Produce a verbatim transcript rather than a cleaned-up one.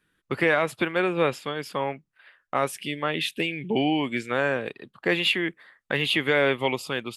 Porque as primeiras versões são as que mais têm bugs, né? Porque a gente, a gente vê a evolução aí dos